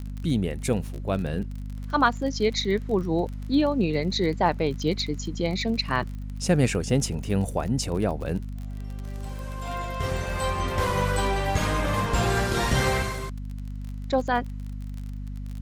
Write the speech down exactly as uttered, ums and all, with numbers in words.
避免政府关门。哈马斯挟持妇孺，已有女人质在被劫持期间生产。下面首先请听环球要闻。周三，